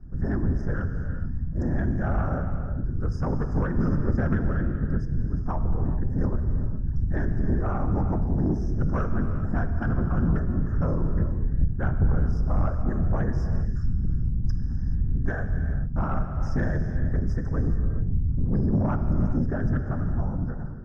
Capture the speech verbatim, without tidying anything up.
families there. And uh, the celebratory mood was everywhere. It just was palpable, you could feel it. And the uh, local police department had kind of an unwritten code that was uh, in place that uh, said basically, when you walk, these guys are coming home,